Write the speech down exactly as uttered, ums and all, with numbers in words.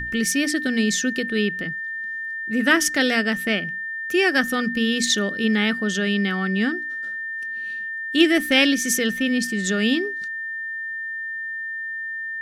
πλησίασε τον Ιησού και του είπε «Διδάσκαλε αγαθέ, τι αγαθόν ποιήσω ή να έχω ζωήν αιώνιον? Ή δε θέλεις εισελθήν εις τη ζωήν?»